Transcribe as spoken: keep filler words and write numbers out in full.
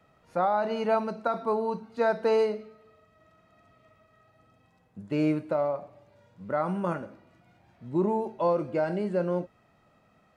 शारीरम तप उच्यते। देवता, ब्राह्मण, गुरु और ज्ञानी जनों